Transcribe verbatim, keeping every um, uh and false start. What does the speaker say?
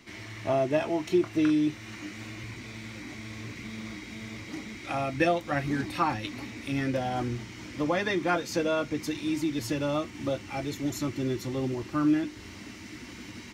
Uh, that will keep the uh, belt right here tight. And um, the way they've got it set up, it's easy to set up, but I just want something that's a little more permanent.